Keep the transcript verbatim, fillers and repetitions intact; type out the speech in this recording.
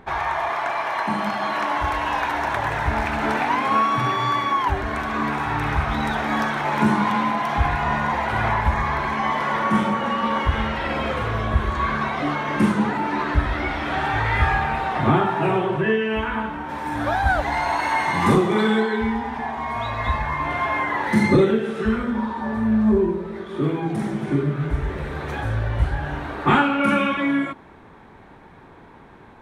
But it's true, so true. I